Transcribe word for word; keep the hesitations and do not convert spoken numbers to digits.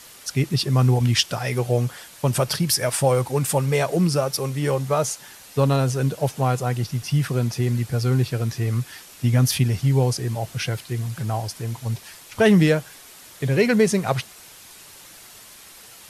Es geht nicht immer nur um die Steigerung von Vertriebserfolg und von mehr Umsatz und wie und was, sondern es sind oftmals eigentlich die tieferen Themen, die persönlicheren Themen, die ganz viele Heroes eben auch beschäftigen. Und genau aus dem Grund sprechen wir in regelmäßigen Abständen